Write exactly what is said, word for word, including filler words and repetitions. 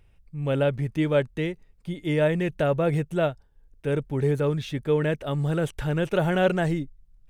मला भीती वाटते की ए.आय.ने ताबा घेतला तर पुढे जाऊन शिकवण्यात आम्हाला स्थानच राहणार नाही.